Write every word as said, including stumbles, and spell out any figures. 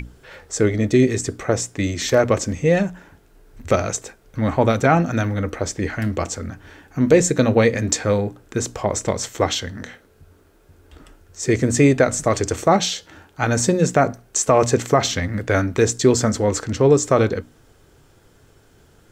So what we're going to do is to press the share button here first. I'm going to hold that down and then we're going to press the home button. I'm basically going to wait until this part starts flashing. So you can see that started to flash, and as soon as that started flashing, then this DualSense wireless controller started